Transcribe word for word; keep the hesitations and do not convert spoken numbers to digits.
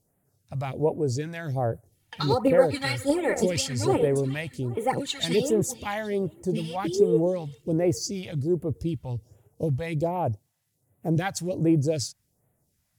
about what was in their heart. I'll be recognized later. Choices right. that they were making. Is that what you're and saying? And it's inspiring to the Maybe. watching world when they see a group of people obey God. And that's what leads us